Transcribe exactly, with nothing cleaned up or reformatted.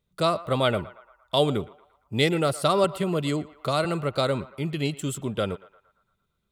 క ప్రమాణం అవును నేను నా సామర్థ్యం మరియు కారణం ప్రకారం ఇంటిని చూసుకుంటాను.